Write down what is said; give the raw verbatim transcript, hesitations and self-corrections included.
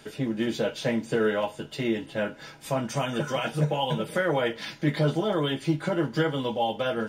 He would use that same theory off the tee and had fun trying to drive the ball in the fairway, because literally if he could have driven the ball better